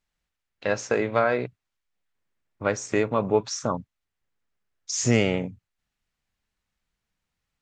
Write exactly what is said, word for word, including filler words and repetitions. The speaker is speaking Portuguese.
Essa aí vai, vai ser uma boa opção. Sim,